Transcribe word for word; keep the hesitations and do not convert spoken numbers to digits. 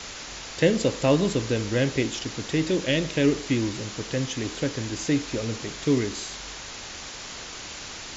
Tens of thousands of them rampaged to potato and carrot fields and potentially threatened the safety of Olympic tourists.